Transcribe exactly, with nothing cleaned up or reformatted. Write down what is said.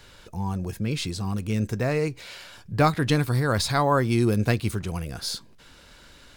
On with me, she's on again today. Doctor Jennifer Harris, how are you? And thank you for joining us.